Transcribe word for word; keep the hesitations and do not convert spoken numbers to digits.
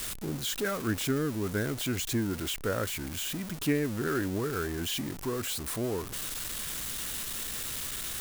When the scout returned with answers to the dispatches, he became very wary as he approached the fort.